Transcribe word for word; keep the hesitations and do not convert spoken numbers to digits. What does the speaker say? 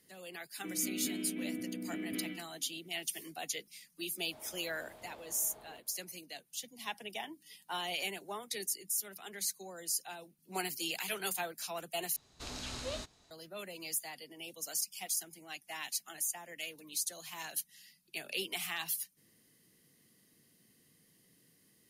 So in our conversations with the Department of Technology, Management and Budget, we've made clear that was uh, something that shouldn't happen again, uh, and it won't. It's, it sort of underscores uh, one of the, I don't know if I would call it a benefit. Early voting is that it enables us to catch something like that on a Saturday when you still have, you know, eight and a half